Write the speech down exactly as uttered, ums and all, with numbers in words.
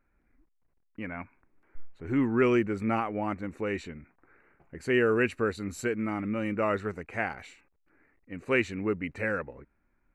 You know, so who really does not want inflation? Like, say you're a rich person sitting on a million dollars worth of cash. Inflation would be terrible.